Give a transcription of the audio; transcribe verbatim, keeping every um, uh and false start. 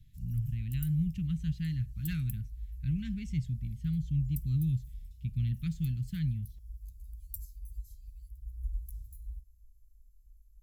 nos revelaban mucho más allá de las palabras. Algunas veces utilizamos un tipo de voz que con el paso de los años